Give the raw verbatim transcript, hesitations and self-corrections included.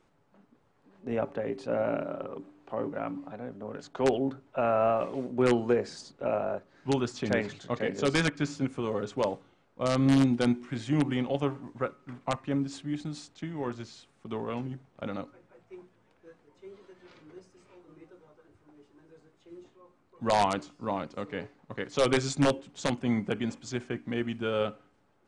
the update uh, program, I don't even know what it's called, uh, will this uh, will this change? change okay, changes? So this exists in Fedora as well. Um, then presumably in other R P M distributions too, or is this Fedora only? I don't know. I, I think the, the changes that you can list is all the metadata information, and there's a change log. Right, right, okay, okay. So this is not something Debian specific. Maybe the